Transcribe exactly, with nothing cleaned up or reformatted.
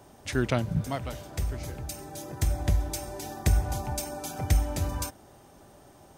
For your time. My pleasure. Appreciate it.